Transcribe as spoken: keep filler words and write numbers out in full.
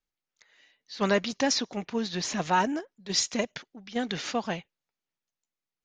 Son habitat se compose de savanes, de steppes ou bien de forêts.